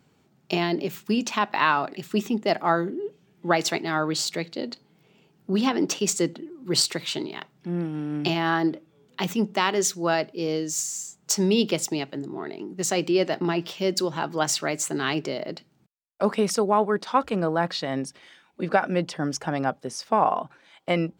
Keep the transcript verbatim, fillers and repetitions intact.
And if we tap out, if we think that our rights right now are restricted, we haven't tasted restriction yet. Mm. And I think that is what is, to me, gets me up in the morning. This idea that my kids will have less rights than I did. Okay, so while we're talking elections, we've got midterms coming up this fall. And